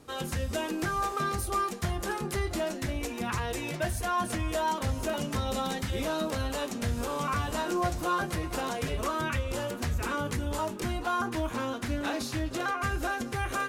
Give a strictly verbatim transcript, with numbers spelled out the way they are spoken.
يا رمز المراجل يا ولد منه على الوفاة تايل راعي الفزعات والطيب ابو حاتم الشجاع فتح